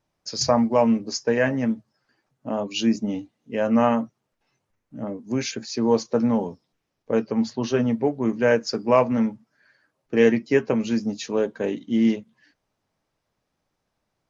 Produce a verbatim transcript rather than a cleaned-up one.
самым главным достоянием в жизни, и она выше всего остального. Поэтому служение Богу является главным приоритетом в жизни человека. И